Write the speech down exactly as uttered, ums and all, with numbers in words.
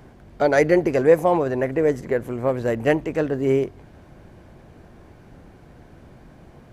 an identical waveform of the negative edge full waveform is identical to the